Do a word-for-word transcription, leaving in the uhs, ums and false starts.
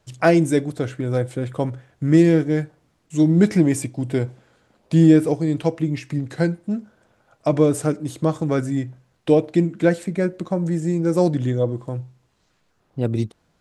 ein sehr guter Spieler sein. Vielleicht kommen mehrere so mittelmäßig gute, die jetzt auch in den Top-Ligen spielen könnten, aber es halt nicht machen, weil sie dort gen- gleich viel Geld bekommen, wie sie in der Saudi-Liga bekommen. Ja, aber die